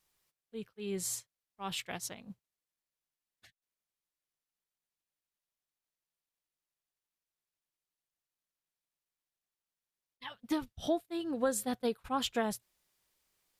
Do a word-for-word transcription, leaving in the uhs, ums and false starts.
Cleekly's cross-dressing. The whole thing was that they cross-dressed